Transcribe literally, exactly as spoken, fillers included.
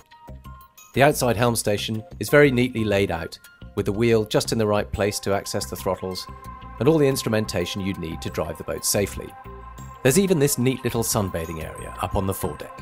The outside helm station is very neatly laid out, with the wheel just in the right place to access the throttles, and all the instrumentation you'd need to drive the boat safely. There's even this neat little sunbathing area up on the foredeck.